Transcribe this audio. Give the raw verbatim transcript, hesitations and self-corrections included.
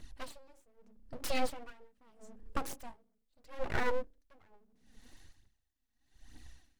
as she listened, and tears ran down her face, but still, she turned Anne and Anne.